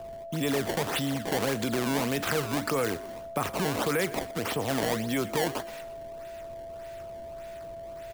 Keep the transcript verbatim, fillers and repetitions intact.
Il élève trois filles pour rêve de devenir maîtresse d'école. Parti en collecte pour se rendre en bibliothèque,